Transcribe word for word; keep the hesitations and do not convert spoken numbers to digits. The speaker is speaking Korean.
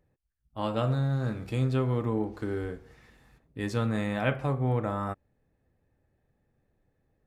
아, 나는 개인적으로 그 예전에 알파고랑